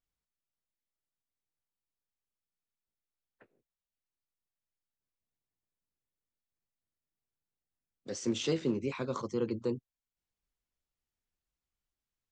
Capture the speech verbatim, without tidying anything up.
بس مش شايف ان دي حاجة خطيرة جدا؟